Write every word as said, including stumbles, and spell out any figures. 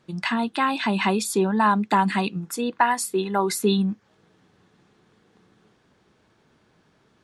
元泰街係喺小欖但係唔知巴士路線